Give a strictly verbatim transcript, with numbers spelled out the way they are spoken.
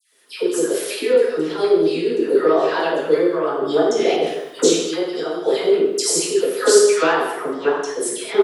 It was a fear compelling you, the girl had of later on one day when she went to Uncle Henry to see the first drive from Blackton's account.